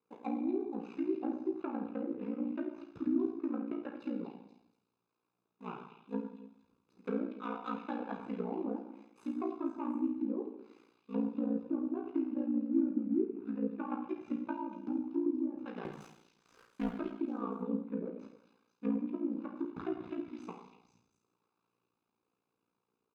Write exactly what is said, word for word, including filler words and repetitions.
En on suit un site sur lequel je ne fais plus ce que je fais actuellement. Voilà. Donc, c'est un, un cheval assez grand, voilà. six cent soixante-dix kilos. Donc, euh, sur l'image que vous avez vue au début, vous avez pu remarquer que ce n'est pas beaucoup lié à sa graisse. C'est un cheval qui a un gros squelette, mais en tout cas, il est surtout très très puissant.